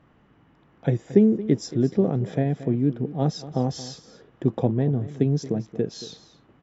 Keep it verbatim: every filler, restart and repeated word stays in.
I think it's a little unfair for you to ask us to comment on things like this.